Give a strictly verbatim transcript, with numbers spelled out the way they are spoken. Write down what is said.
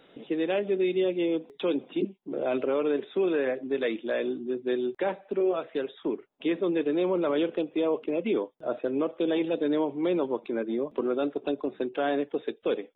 En general yo te diría que Chonchi, alrededor del sur de, de la isla, el, desde el Castro hacia el sur, que es donde tenemos la mayor cantidad de bosque nativo. Hacia el norte de la isla tenemos menos bosque nativo, por lo tanto están concentradas en estos sectores.